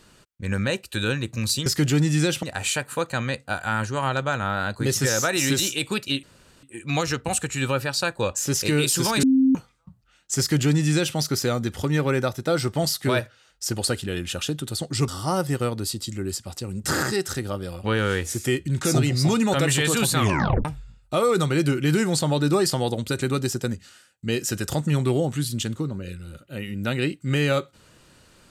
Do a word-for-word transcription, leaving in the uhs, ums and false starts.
Mais le mec te donne les consignes. Parce que Johnny disait, je pense. À chaque fois qu'un mec, un joueur a la balle, un coéquipier a la balle, il lui dit, écoute, il, moi je pense que tu devrais faire ça, quoi. C'est ce que. Et, et souvent, c'est ce, il... que... c'est ce que Johnny disait. Je pense que c'est un des premiers relais d'Arteta. Je pense que. Ouais. C'est pour ça qu'il allait le chercher. De toute façon, je... grave erreur de City de le laisser partir. Une très très grave erreur. Oui, oui, oui. C'était une connerie cent pour cent monumentale. Comme Jesus, hein. Ah ouais, non, mais les deux, les deux, ils vont s'en mordre des doigts. Ils s'en mordront peut-être les doigts dès cette année. Mais c'était trente millions d'euros en plus, Zinchenko. Non, mais euh, une dinguerie. Mais. Euh...